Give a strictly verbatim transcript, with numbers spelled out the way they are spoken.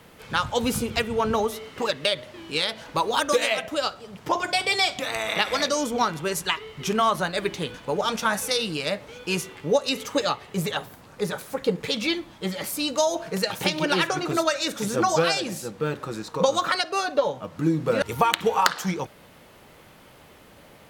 Now, obviously, everyone knows Twitter dead, yeah? But what I don't get Twitter, proper dead, innit? Dead. Like one of those ones where it's like janaza and everything. But what I'm trying to say, yeah, is what is Twitter? Is it a Is it a freaking pigeon? Is it a seagull? Is it a penguin? Like, I don't even know what it is because there's no bird. eyes. It's a bird because it's got. But a, what kind of bird though? A blue bird. If I put our tweet up.